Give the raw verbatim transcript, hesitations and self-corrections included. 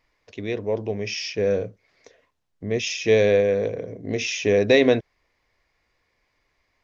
كبير برضو، مش مش مش دايما